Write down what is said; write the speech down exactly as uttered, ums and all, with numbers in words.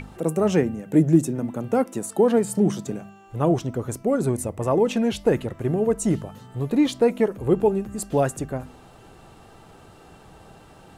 Раздражение при длительном контакте с кожей слушателя. В наушниках используется позолоченный штекер прямого типа. Внутри штекер выполнен из пластика.